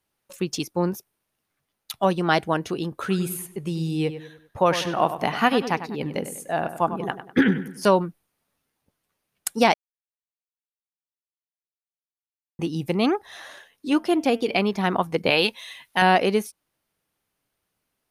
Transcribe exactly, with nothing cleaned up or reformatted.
three teaspoons. Or you might want to increase the portion of the haritaki in this uh, formula. So, yeah, the evening, you can take it any time of the day. Uh, it is